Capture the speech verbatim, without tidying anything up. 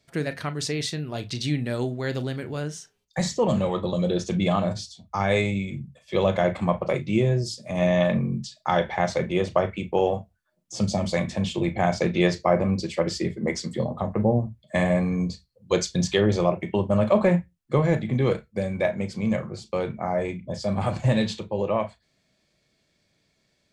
after that conversation? Like, did you know where the limit was? I still don't know where the limit is, to be honest. I feel like I come up with ideas and I pass ideas by people. Sometimes I intentionally pass ideas by them to try to see if it makes them feel uncomfortable. And what's been scary is a lot of people have been like, okay, go ahead, you can do it. Then that makes me nervous, but I, I somehow managed to pull it off.